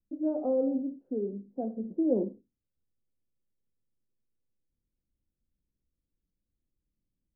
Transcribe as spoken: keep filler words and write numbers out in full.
The olive tree. Você assistiu?